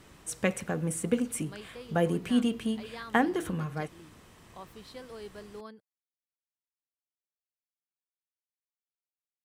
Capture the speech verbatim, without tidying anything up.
respective admissibility by the P D P and the former vice.